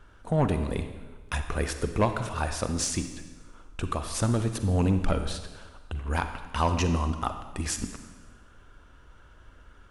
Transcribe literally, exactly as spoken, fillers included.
Accordingly, I placed the block of ice on the seat, took off some of its Morning Post, and wrapped Algernon up decent.